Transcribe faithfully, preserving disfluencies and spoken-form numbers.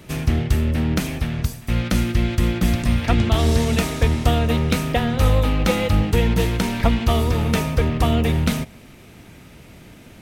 Come on, everybody, get down, get with it. Come on.